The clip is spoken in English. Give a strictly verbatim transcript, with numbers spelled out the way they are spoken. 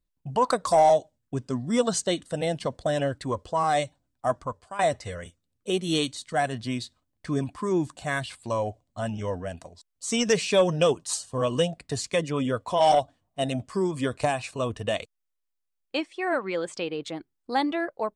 Book a call with the Real Estate Financial Planner to apply our proprietary eighty-eight strategies to improve cash flow on your rentals. See the show notes for a link to schedule your call and improve your cash flow today. If you're a real estate agent, lender, or